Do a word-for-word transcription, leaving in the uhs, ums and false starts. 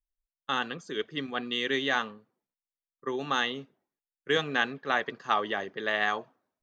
อ่านหนังสือพิมพ์วันนี้รึยัง รู้ไหม เรื่องนั้นกลายเป็นข่าวใหญ่ไปแล้ว